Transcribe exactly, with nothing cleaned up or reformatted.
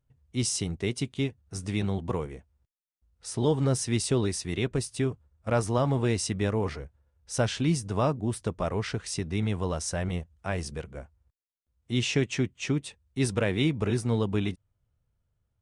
из синтетики, сдвинул брови. Словно с веселой свирепостью, разламывая себе рожи, сошлись два густо поросших седыми волосами айсберга. Еще чуть-чуть, из бровей брызнула бы ледяная